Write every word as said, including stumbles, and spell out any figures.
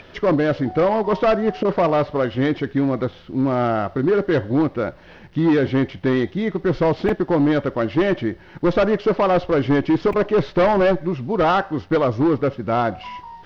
Começa então, eu gostaria que o senhor falasse para a gente aqui uma, das, uma primeira pergunta que a gente tem aqui, que o pessoal sempre comenta com a gente. Gostaria que o senhor falasse para a gente sobre a questão, né, dos buracos pelas ruas da cidade.